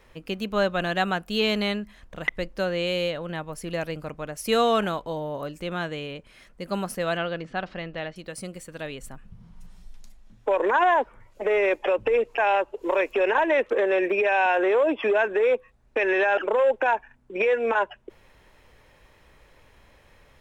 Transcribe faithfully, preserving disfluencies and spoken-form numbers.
¿Qué tipo de panorama tienen respecto de una posible reincorporación o, o el tema de, de cómo se van a organizar frente a la situación que se atraviesa? Jornadas de protestas regionales en el día de hoy, ciudad de General Roca, Viedma.